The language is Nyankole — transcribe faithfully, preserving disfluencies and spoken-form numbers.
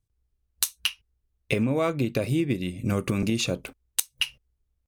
Emwe wagaitaho ibiri notunga ishatu.